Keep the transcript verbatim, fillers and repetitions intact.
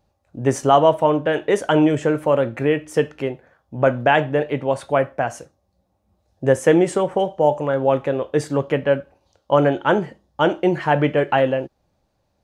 This lava fountain is unusual for a Great Sitkin, but back then it was quite passive. The Semisophopoknoi volcano is located on an un uninhabited island